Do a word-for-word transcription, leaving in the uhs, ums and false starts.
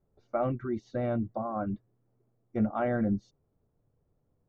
foundry sand bond in iron and